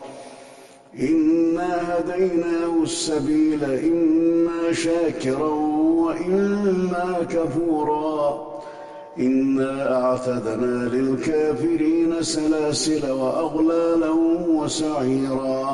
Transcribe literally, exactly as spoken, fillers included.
إنا هديناه السبيل إما شاكرا وإما كفورا إنا أعتدنا للكافرين سلاسل وأغلالا وسعيرا